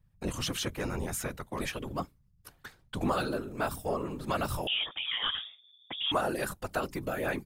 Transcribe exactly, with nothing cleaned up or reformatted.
אני חושב שכן, אני אעשה את הכל. יש לך דוגמה? דוגמה על מאחרון, בזמן האחרון. מה על איך פתרתי בעיה עם